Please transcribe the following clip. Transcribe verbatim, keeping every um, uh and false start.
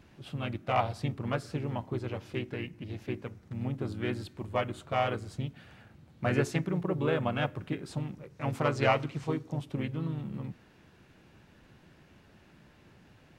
isso na guitarra, assim, por mais que seja uma coisa já feita e, e refeita muitas vezes por vários caras, assim, mas é sempre um problema, né? Porque são, é um fraseado que foi construído num, num